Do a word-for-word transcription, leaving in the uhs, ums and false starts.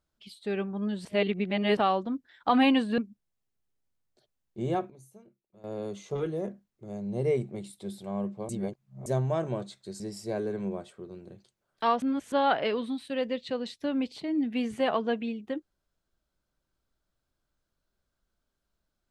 istiyorum. Bunun üzerine bir menüet aldım. Ama henüz dün İyi yapmışsın. Ee, şöyle e, nereye gitmek istiyorsun Avrupa? Vize- Vizen var mı açıkçası? Vizesiz yerlere mi başvurdun direkt? aslında e, uzun süredir çalıştığım için vize alabildim.